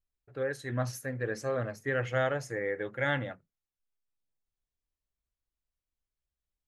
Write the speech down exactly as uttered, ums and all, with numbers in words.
todo eso y más está interesado en las tierras raras de, de Ucrania.